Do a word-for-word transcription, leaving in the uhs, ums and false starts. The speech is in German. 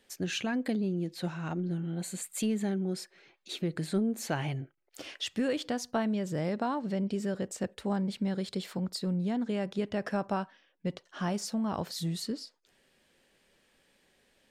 es eine schlanke Linie zu haben, sondern dass das Ziel sein muss, ich will gesund sein. Spüre ich das bei mir selber, wenn diese Rezeptoren nicht mehr richtig funktionieren? Reagiert der Körper mit Heißhunger auf Süßes?